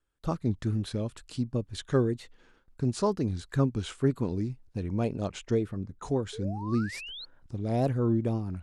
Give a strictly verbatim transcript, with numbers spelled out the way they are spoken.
talking to himself to keep up his courage, consulting his compass frequently that he might not stray from the course in the least. The lad hurried on,